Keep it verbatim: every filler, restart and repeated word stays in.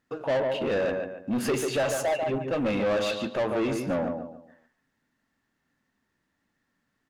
qual que é. Não sei se já saiu também, eu acho que talvez não.